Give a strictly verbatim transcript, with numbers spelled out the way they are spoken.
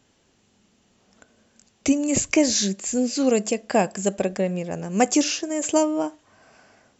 ты мне скажи цензура у тебя как запрограммирована матершинные слова